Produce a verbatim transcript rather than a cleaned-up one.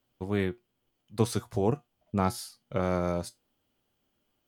вы до сих пор нас э,